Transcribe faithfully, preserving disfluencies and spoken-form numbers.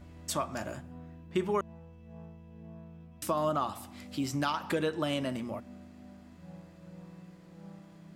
swap meta. People were falling off. He's not good at lane anymore.